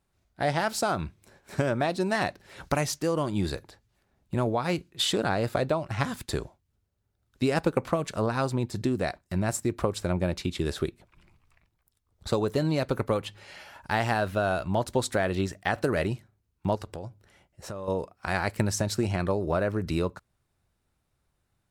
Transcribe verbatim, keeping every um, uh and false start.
I have some. Imagine that. But I still don't use it. You know, why should I if I don't have to? The Epic approach allows me to do that, and that's the approach that I'm going to teach you this week. So within the Epic approach, I have uh, multiple strategies at the ready, multiple. So I, I can essentially handle whatever deal